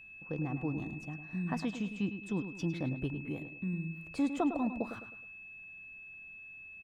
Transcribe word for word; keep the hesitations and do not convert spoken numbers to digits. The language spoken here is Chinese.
回南部娘家，嗯、他是去居住精神病院，嗯，就是状况不好。